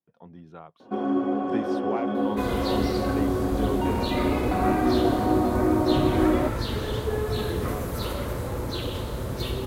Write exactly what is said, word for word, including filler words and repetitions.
on these apps. They swipe on the